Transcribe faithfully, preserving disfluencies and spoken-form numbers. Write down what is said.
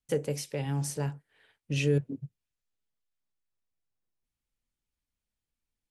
cette expérience-là. Je,